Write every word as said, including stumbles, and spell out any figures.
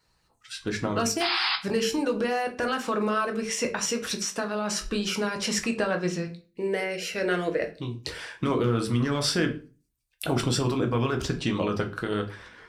Vlastně v dnešní době tenhle formát bych si asi představila spíš na České televizi, než na Nově. Hmm. No, zmínila si, a už jsme se o tom i bavili předtím, ale tak